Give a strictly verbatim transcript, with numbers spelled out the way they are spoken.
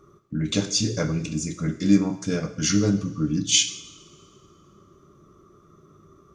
Le quartier abrite les écoles élémentaires Jovan Popović,